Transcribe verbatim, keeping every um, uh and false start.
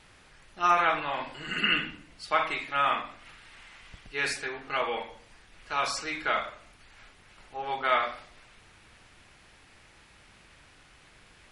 Naravno, svaki hram jeste upravo ta slika ovoga